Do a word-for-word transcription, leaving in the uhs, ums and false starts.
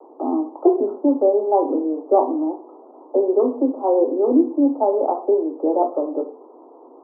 Um, if you feel very light when you're dropping off, and you don't feel tired, you only feel tired after you get up from the